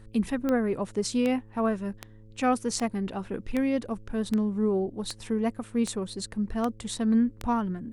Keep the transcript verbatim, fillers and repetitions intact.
In February of this year, however, Charles the Second, after a period of personal rule, was through lack of resources compelled to summon Parliament.